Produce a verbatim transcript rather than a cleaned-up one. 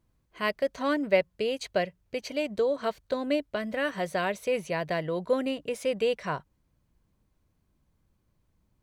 Hackathon webpage पर पिछले दो हफ्तों में पंद्रह हजार से ज्यादा लोगों ने इसे देखा।